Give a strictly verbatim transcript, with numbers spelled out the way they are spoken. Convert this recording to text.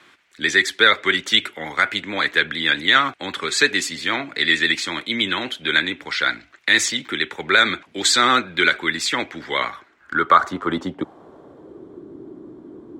Les experts politiques ont rapidement établi un lien entre cette décision et les élections imminentes de l'année prochaine, ainsi que les problèmes au sein de la coalition au pouvoir. Le parti politique de